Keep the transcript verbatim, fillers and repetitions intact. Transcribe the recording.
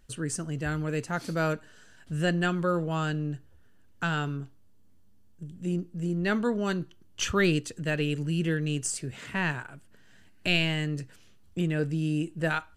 recently done where they talked about the number one, um, the the number one trait that a leader needs to have, and you know the the